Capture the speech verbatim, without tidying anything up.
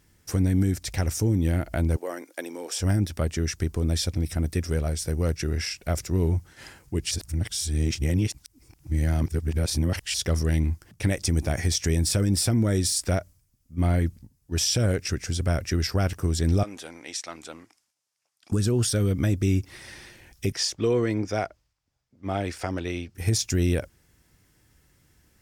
when they moved to California and they weren't anymore surrounded by Jewish people, and they suddenly kind of did realize they were Jewish after all, which is discovering, connecting with that history. And so in some ways that my research, which was about Jewish radicals in London, East London, was also maybe exploring that my family history